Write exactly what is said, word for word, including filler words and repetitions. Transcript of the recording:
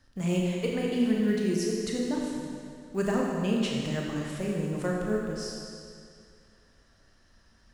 Nay, it may even reduce it to nothing, without nature thereby failing of her purpose.